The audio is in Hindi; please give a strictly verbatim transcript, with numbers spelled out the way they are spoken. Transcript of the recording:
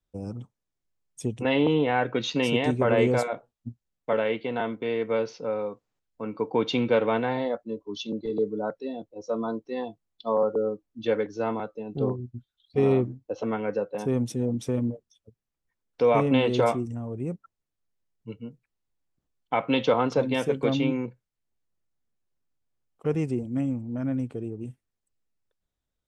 यार, सिटी नहीं यार, कुछ नहीं है सिटी के पढ़ाई बढ़िया का। स्कूल। पढ़ाई के नाम पे बस अ, उनको कोचिंग करवाना है, अपने कोचिंग के लिए बुलाते हैं, पैसा मांगते हैं। और अ, जब एग्जाम आते हैं तो अ, सेम पैसा मांगा जाता है। सेम सेम सेम तो सेम आपने यही चौ चीज यहाँ हो रही है। हम्म, आपने चौहान सर के कम यहाँ फिर से कम कोचिंग। करी थी नहीं, मैंने नहीं करी अभी।